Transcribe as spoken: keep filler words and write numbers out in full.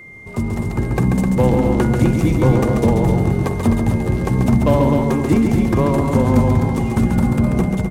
Bom, di bom, bom. Bom, di bom, bom.